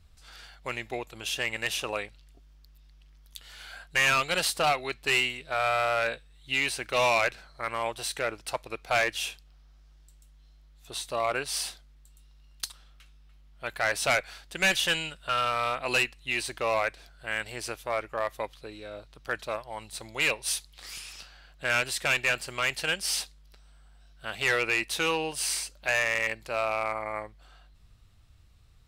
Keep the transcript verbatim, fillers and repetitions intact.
when we bought the machine initially. Now I'm going to start with the uh, user guide, and I'll just go to the top of the page for starters. Okay, so to mention uh, Elite User Guide, and here's a photograph of the, uh, the printer on some wheels. Now just going down to maintenance, uh, here are the tools and um,